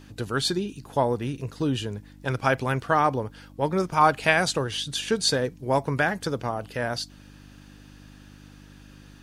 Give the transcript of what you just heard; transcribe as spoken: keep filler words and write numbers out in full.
Diversity, equality, inclusion, and the pipeline problem. Welcome to the podcast, or I should say, welcome back to the podcast.